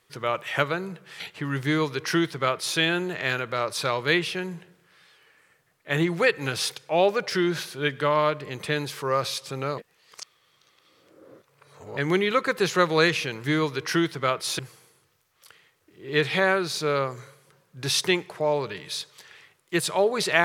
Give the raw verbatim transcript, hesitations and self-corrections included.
about heaven. He revealed the truth about sin and about salvation. And he witnessed all the truth that God intends for us to know. And when you look at this revelation, revealed the truth about sin, it has uh, distinct qualities. It's always